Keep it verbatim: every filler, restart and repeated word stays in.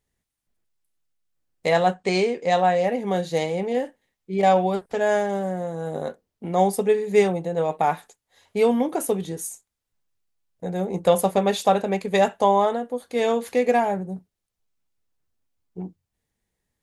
Ela te, ela era irmã gêmea e a outra não sobreviveu, entendeu? A parto. E eu nunca soube disso, entendeu? Então só foi uma história também que veio à tona porque eu fiquei grávida.